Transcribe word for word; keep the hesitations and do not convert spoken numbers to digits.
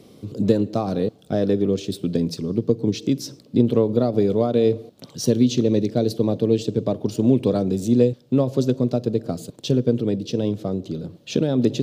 dentare a elevilor și studenților. După cum știți, dintr-o gravă eroare, serviciile medicale stomatologice pe parcursul multor ani de zile nu au fost decontate de casă, cele pentru medicina infantilă. Și noi am decis